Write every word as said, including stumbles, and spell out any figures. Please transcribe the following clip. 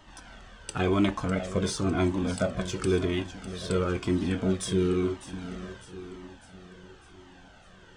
I want to correct for the sun angle of that particular day, so I can be able to